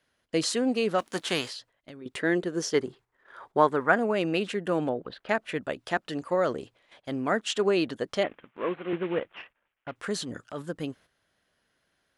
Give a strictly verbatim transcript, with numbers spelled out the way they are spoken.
They soon gave up the chase and returned to the city, while the runaway major domo was captured by Captain Coralie and marched away to the tent of Rosalie the Witch, a prisoner of the Pink.